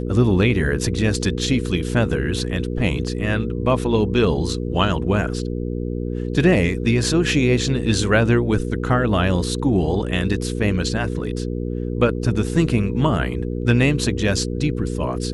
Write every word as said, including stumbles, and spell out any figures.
A little later, it suggested chiefly feathers and paint and Buffalo Bill's Wild West. Today, the association is rather with the Carlisle School and its famous athletes, but to the thinking mind, the name suggests deeper thoughts